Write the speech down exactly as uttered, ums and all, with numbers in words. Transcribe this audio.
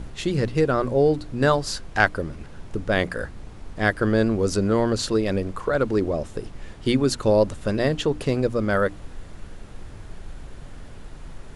She had hit on old Nels Ackerman, the banker. Ackerman was enormously and incredibly wealthy. He was called the financial king of America.